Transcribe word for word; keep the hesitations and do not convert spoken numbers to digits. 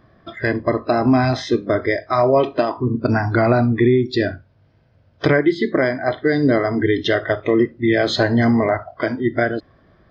Rem pertama sebagai awal tahun penanggalan gereja. Tradisi perayaan Advent dalam gereja Katolik biasanya melakukan ibadah